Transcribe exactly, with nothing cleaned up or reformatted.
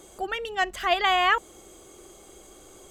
กูไม่มีเงินใช้แล้ว